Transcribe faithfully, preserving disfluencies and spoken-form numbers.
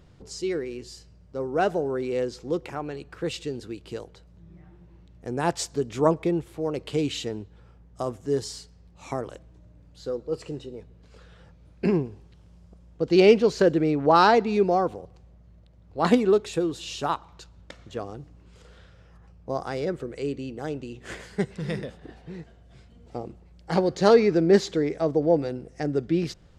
series, the revelry is, look how many Christians we killed. Yeah. And that's the drunken fornication of this harlot. So let's continue. But the angel said to me, why do you marvel? Why do you look so shocked, John? Well, I am from A D ninety. um, I will tell you the mystery of the woman and the beast